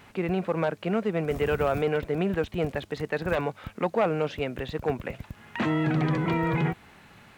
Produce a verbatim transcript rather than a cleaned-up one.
Quieren informar que no deben vender oro a menos de mil doscientas pesetas gramo, lo cual no siempre se cumple.